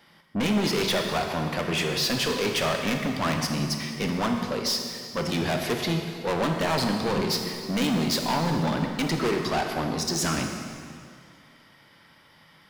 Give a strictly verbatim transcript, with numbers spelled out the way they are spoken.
Namewee's H R platform covers your essential H R and compliance needs in one place. Whether you have fifty or one thousand employees, Namewee's all-in-one integrated platform is designed